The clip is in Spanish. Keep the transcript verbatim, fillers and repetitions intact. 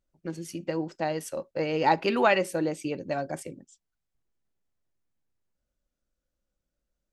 No sé si te gusta eso. Eh, ¿a qué lugares solés ir de vacaciones?